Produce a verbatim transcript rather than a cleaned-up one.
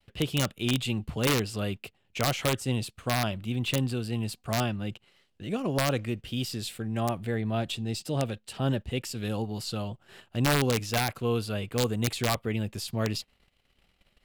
picking up aging players like Josh Hart's in his prime, DiVincenzo's in his prime. Like, they got a lot of good pieces for not very much, and they still have a ton of picks available. So I know, like, Zach Lowe's like, oh, the Knicks are operating like the smartest